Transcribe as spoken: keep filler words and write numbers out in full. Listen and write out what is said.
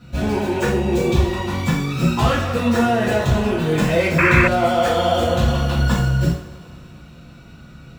और तुम्हारा